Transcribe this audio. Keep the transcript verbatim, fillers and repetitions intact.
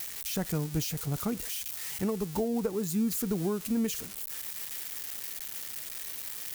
shekel b'shekel HaKodesh, and all the gold that was used for the work in the Mishkan.